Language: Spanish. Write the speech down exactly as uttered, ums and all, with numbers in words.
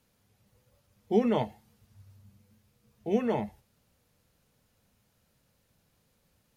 uno, uno.